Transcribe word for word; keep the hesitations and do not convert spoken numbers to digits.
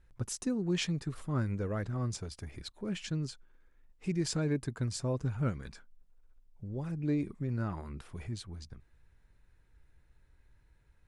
But still wishing to find the right answers to his questions, he decided to consult a hermit, widely renowned for his wisdom.